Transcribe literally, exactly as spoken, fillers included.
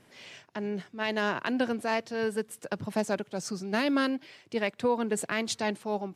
An meiner anderen Seite sitzt Professor Doktor Susan Neiman, Direktorin des Einstein Forum